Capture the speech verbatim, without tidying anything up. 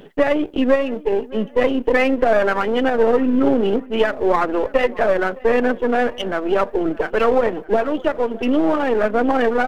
seis y veinte y seis y treinta de la mañana de hoy, lunes, día cuatro, cerca de la sede nacional en la vía pública. Pero bueno, la lucha continúa en la Dama de Blanco.